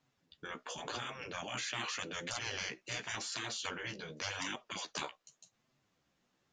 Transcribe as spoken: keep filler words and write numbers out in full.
Le programme de recherche de Galilée évinça celui de Della Porta.